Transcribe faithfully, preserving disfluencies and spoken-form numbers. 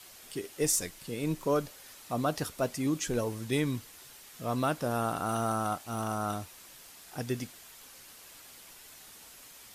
כעסק, כאין קוד, רמת אכפתיות של העובדים, רמת ה... ה... ה... הדדיק...